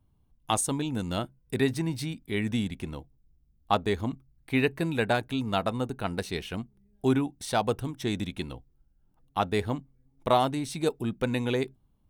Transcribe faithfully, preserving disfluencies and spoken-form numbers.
അസമിൽ നിന്ന് രജനിജീ എഴുതിയിരിക്കുന്നു, അദ്ദേഹം കിഴക്കൻ ലഡാക്കിൽ നടന്നത് കണ്ടശേഷം ഒരു ശപഥം ചെയ്തിരിക്കുന്നു, അദ്ദേഹം പ്രാദേശിക ഉൽപ്പന്നങ്ങളെ